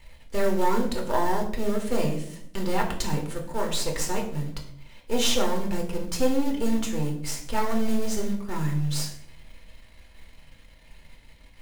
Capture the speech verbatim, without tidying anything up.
Their want of all pure faith and appetite for coarse excitement is shown by continued intrigues, calumnies, and crimes.